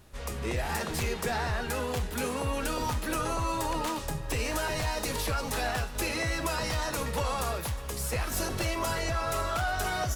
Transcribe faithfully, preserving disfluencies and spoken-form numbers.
Я тебя люблю, люблю. Ты моя девчонка, ты моя любовь. В сердце ты мое.